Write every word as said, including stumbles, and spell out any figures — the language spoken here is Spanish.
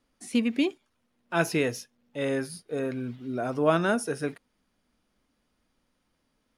C B P. Así es, es el, la aduanas es el